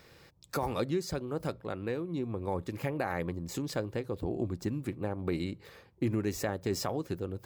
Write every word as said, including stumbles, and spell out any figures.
Còn ở dưới sân nói thật là nếu như mà ngồi trên khán đài mà nhìn xuống sân thấy cầu thủ u mười chín Việt Nam bị Indonesia chơi xấu thì tôi nói